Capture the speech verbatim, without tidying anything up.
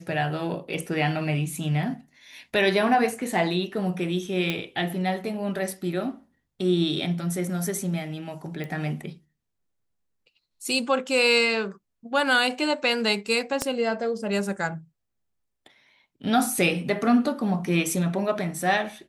esperado estudiando medicina, pero ya una vez que salí, como que dije, al final tengo un respiro y entonces no sé si me animo completamente. Sí, porque, bueno, es que depende, ¿qué especialidad te gustaría sacar? No sé, de pronto como que si me pongo a pensar,